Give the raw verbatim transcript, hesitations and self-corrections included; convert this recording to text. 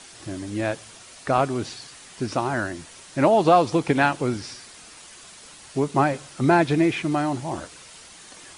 him. And yet, God was desiring. And all I was looking at was with my imagination of my own heart.